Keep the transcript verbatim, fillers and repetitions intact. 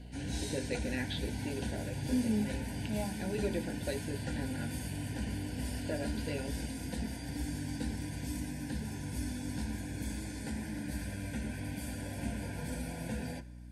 because they can actually see the products that mm-hmm. they make. Yeah. And we go different places and uh, set up sales.